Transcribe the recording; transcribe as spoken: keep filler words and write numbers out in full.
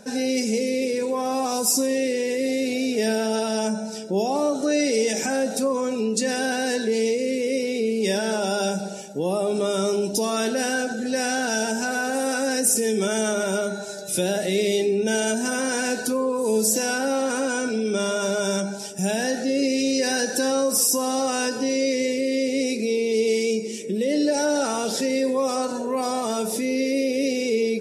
هذه وصية وضيحة جلية ومن طلب لها اسما فإنها تسمى هدية الصديق للأخ والرفيق.